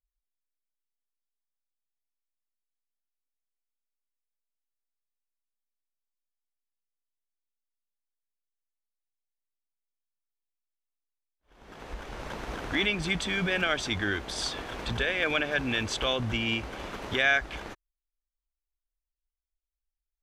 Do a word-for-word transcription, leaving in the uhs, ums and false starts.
Greetings YouTube and R C groups. Today I went ahead and installed the Yak